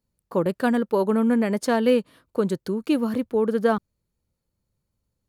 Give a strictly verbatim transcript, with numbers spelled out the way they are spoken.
கொடைக்கானல் போகணும்னு நெனச்சாலே கொஞ்சம் தூக்கி வாரிப் போடுது தான்.